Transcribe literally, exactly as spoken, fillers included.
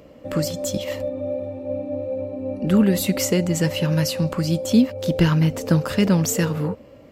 positif. D'où le succès des affirmations positives qui permettent d'ancrer dans le cerveau